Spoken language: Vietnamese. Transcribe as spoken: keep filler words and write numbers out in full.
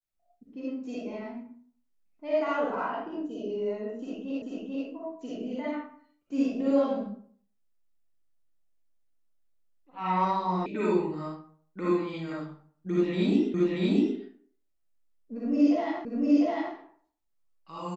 Kim chỉ à? Thế tao được bảo là kim chỉ, chỉ kim chỉ kim không chỉ gì ta, chỉ đường. Ờ, đường hả? Đường gì nhỉ? Đường Lý, đường Lý. Đường Mỹ á, đường Mỹ á. Ờ,